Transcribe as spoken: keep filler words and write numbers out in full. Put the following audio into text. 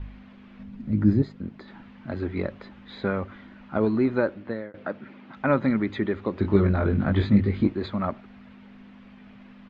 existent as of yet. So I will leave that there. I, I don't think it'll be too difficult to glue a nut in. I just need to heat this one up